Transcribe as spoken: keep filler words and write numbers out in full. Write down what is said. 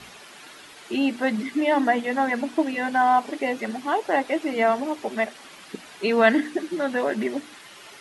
Y pues mi mamá y yo no habíamos comido nada porque decíamos, ay, ¿para qué si ya vamos a comer? Y bueno, nos devolvimos.